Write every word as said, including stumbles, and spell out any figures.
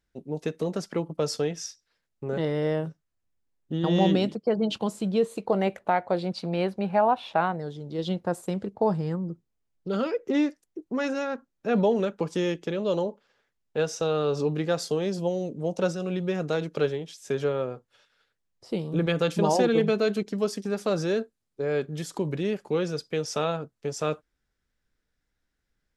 não ter tantas preocupações, né? É, é um E momento que a gente conseguia se conectar com a gente mesmo e relaxar, né? Hoje em dia a gente tá sempre correndo. aham, e mas é, é bom, né? Porque querendo ou não, essas obrigações vão, vão trazendo liberdade pra gente, seja Sim, liberdade financeira, moldam. liberdade do que você quiser fazer, é, descobrir coisas, pensar, pensar